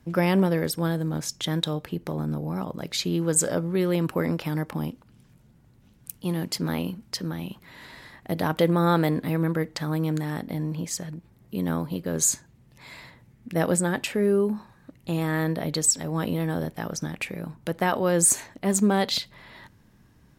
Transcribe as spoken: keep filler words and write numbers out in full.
grandmother is one of the most gentle people in the world. Like, she was a really important counterpoint, you know, to my to my adopted mom. And I remember telling him that, and he said, you know, he goes, that was not true, and I just, I want you to know that that was not true. But that was as much